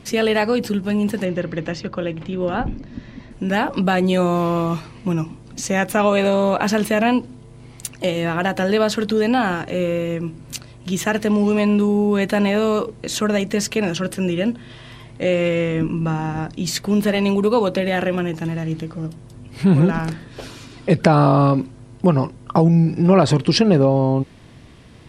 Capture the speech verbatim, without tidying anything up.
Zialerako itzulpen gintza eta interpretazio kolektiboa da, baino, bueno, zehatzago edo azaltzearen, e, bagara talde bat sortu dena, e, gizarte mugimenduetan edo sor daitezken edo sortzen diren, e, ba, hizkuntzaren inguruko botere harremanetan eragiteko. Hola. Eta, bueno, hau nola sortu zen edo...